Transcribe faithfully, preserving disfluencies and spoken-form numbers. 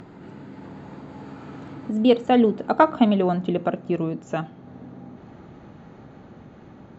сбер салют а как хамелеон телепортируется